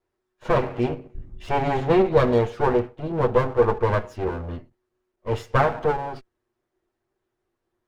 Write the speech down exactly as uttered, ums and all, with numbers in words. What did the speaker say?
Fatty si risveglia nel suo lettino dopo l'operazione. È stato